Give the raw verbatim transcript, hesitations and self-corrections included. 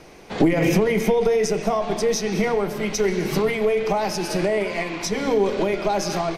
We have three full days of competition here. We're featuring three weight classes today and two weight classes on